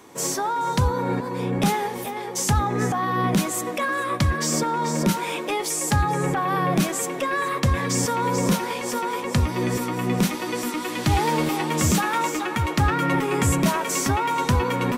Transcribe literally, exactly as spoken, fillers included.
So if somebody's got soul, if somebody's got soul, if somebody's got soul.